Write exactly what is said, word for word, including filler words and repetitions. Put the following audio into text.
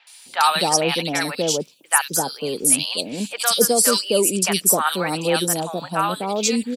dollars, dollars a manicure, which, which is absolutely insane. insane. It's also, it's also so, so easy to get salon-worthy nails at home with all of these.